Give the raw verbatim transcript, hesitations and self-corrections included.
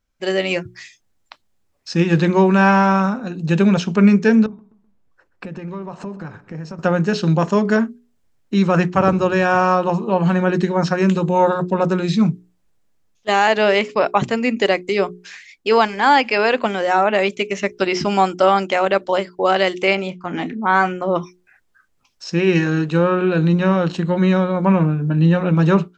Entretenido. Sí, yo tengo una, yo tengo una Super Nintendo que tengo el bazooka, que es exactamente eso, un bazooka, y vas disparándole a los, a los animalitos que van saliendo por, por la televisión. Claro, es ba- bastante interactivo. Y bueno, nada que ver con lo de ahora, viste que se actualizó un montón, que ahora podés jugar al tenis con el mando. Sí, eh, yo, el, el niño, el chico mío, bueno, el, el niño, el mayor,